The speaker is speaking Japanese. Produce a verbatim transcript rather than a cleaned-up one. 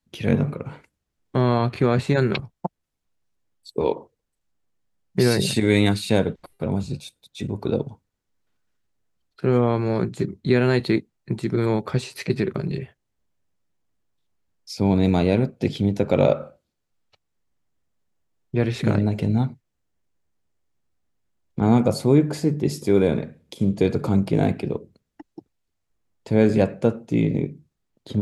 嫌いだから。ああ、今日足やんの？そう。久偉いね。しぶりに足あるからマジでちょっと地獄だわ。それはもうじ、やらないと自分を貸し付けてる感じ。そうね、まあやるって決めたからやるしかやんない。なきゃな。まあなんかそういう癖って必要だよね。筋トレと関係ないけど。とりあえずやったっていう決